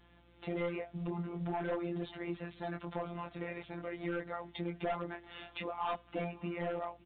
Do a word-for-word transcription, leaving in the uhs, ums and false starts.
Today, Bordeaux Industries has sent a proposal, not today, they sent about a year ago to the government to update the aero